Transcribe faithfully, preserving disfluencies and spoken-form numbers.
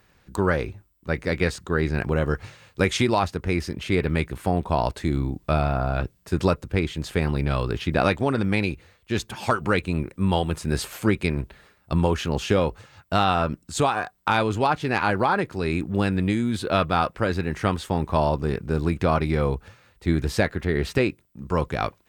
Grey, like I guess Grey's in it, whatever. Like she lost a patient, she had to make a phone call to uh, to let the patient's family know that she died. Like one of the many just heartbreaking moments in this freaking emotional show. Um, so I, I was watching that. Ironically, when the news about President Trump's phone call, the, the leaked audio to the Secretary of State broke out,